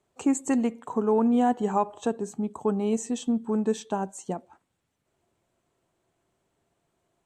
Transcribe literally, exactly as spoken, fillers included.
Küste liegt Kolonia, die Hauptstadt des mikronesischen Bundesstaats Yap.